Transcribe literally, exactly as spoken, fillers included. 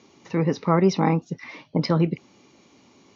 through his party's ranks until he became